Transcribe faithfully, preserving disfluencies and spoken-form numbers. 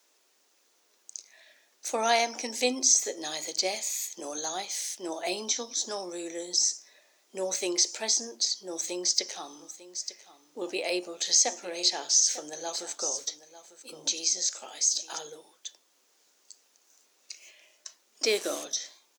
For I am convinced that neither death, nor life, nor angels, nor rulers, nor things present, nor things to come, will be able to separate us from the love of God in Jesus Christ our Lord. Dear God,